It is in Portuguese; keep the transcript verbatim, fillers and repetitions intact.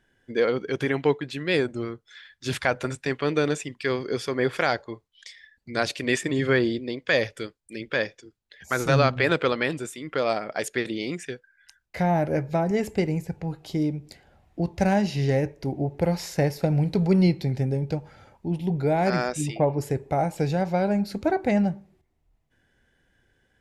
Eu, eu teria um pouco de medo de ficar tanto tempo andando assim, porque eu, eu sou meio fraco. Acho que nesse nível aí, nem perto, nem perto. Mas valeu a Sim. pena, pelo menos, assim, pela a experiência? Cara, vale a experiência porque o trajeto, o processo é muito bonito, entendeu? Então, os lugares Ah, pelo qual sim. você passa já valem super a pena.